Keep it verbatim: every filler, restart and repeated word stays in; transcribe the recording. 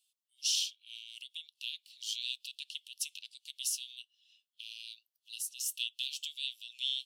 už uh, robím tak, že je to taký pocit, ako keby som uh, vlastne z tej dažďovej vlny